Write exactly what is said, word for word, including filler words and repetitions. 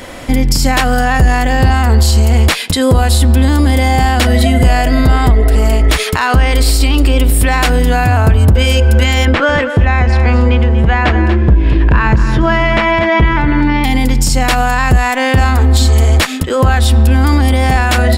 In the tower, I got a lawn chair to watch the bloom of the hours. You got a Montclair. I wear the stink of the flowers while all these Big Ben butterflies spring to devour me. I swear that I'm the man in the tower. I got a lawn chair to watch the bloom of the hours.